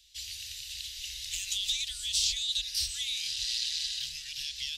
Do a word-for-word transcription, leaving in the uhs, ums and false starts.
And the leader is Sheldon Creed. And we're going to have yet